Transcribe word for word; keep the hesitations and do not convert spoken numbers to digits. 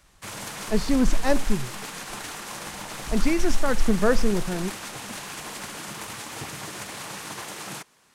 And she was empty. And Jesus starts conversing with her.